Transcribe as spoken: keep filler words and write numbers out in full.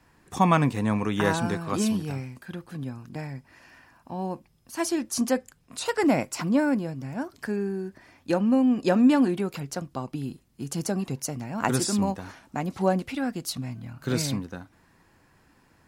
포함하는 개념으로 이해하시면 아, 될 것 같습니다. 예, 예. 그렇군요. 네. 어, 사실 진짜 최근에 작년이었나요? 그 연명, 연명의료결정법이 제정이 됐잖아요. 아직은 그렇습니다. 뭐 많이 보완이 필요하겠지만요. 그렇습니다. 네.